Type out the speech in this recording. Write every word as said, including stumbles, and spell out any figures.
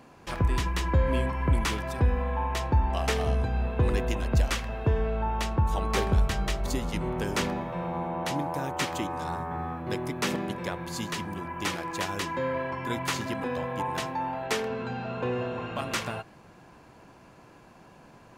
Hati miếng đừng vô chân. À, mình đây tin là chợ. Không cần là sẽ dìm từ. Mình ta chút gì nè. Để cách khắp đi gặp sẽ dìm nụ tin là chợ. Rồi sẽ dìm một tỏ tin nè. Băng ta.